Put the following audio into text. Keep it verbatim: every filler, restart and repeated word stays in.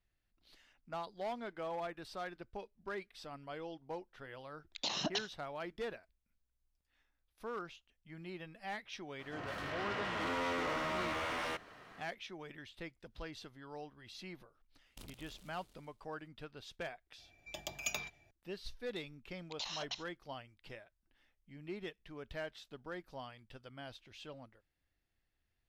Not long ago, I decided to put brakes on my old boat trailer. Here's how I did it. First, you need an actuator that more than meets your needs. Actuators take the place of your old receiver. You just mount them according to the specs. This fitting came with my brake line kit. You need it to attach the brake line to the master cylinder.